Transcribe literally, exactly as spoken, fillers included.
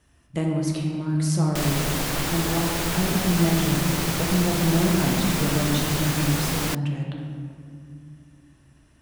Then was King Mark sorry, and walked out in measure, but he had no right to avenge the King of six hundred.